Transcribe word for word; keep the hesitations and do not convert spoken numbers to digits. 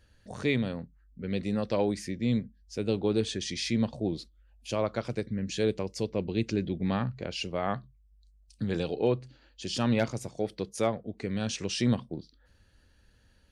נמוכים היום. במדינות ה-או אי סי די, סדר גודל של שישים אחוז. אפשר לקחת את ממשלת ארצות הברית לדוגמה, כהשוואה, ולראות ששם יחס החוב תוצר הוא כ-מאה ושלושים אחוז.